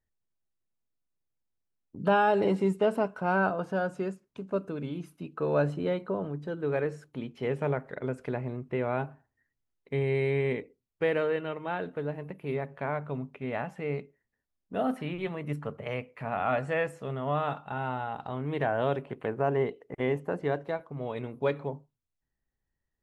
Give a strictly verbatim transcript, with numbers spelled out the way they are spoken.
Dale, si estás acá, o sea, si es tipo turístico o así, hay como muchos lugares clichés a, la- a los que la gente va. Eh, pero de normal, pues la gente que vive acá como que hace, no, sí, muy discoteca. A veces uno va a, a un mirador que pues dale, esta ciudad queda como en un hueco.